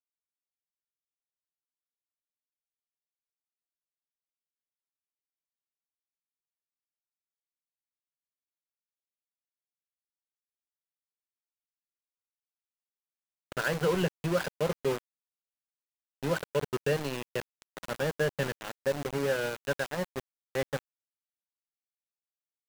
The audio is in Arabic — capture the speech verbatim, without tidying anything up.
انا عايز اقول لك في واحد برضه في واحد برضه تاني كان حماده كانت عامله له هي غدا عادل، هي كانت